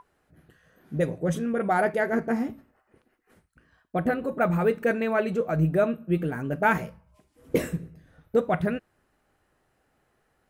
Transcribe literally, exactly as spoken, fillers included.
देखो question number बारह क्या कहता है, पठन को प्रभावित करने वाली जो अधिगम विकलांगता है तो पठन